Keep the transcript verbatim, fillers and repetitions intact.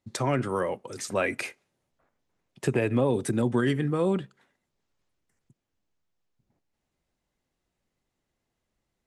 Tanjiro, it's like to that mode, to no breathing mode.